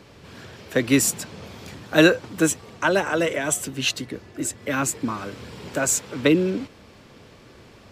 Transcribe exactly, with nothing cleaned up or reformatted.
vergisst. Also das aller, allererste Wichtige ist erstmal, dass wenn